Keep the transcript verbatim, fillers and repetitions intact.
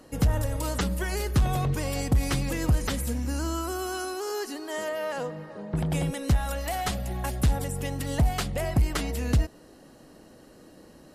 You thought it was a free throw, baby. We was just delusional. We came in our late, our time has been delayed, baby.